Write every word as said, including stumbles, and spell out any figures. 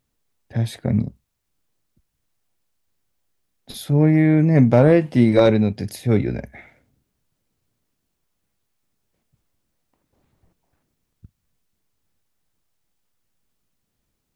確かに。そういうね、バラエティがあるのって強いよね。